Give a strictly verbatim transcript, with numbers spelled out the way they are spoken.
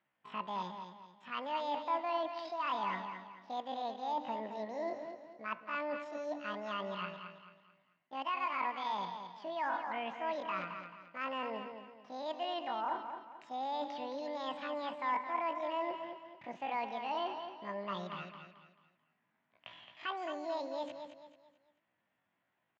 사대 자녀의 떡을 취하여 걔들에게 던짐이 마땅치 아니하니라. 여자가 가로되 주여 옳소이다. 나는 개들도 제 주인의 상에서 떨어지는 부스러기를 먹나이다. 하니 이에 예수